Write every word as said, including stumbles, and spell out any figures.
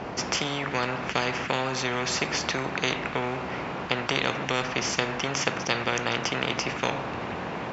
T one five four zero six two eight O and date of birth is seventeen September nineteen eighty-four.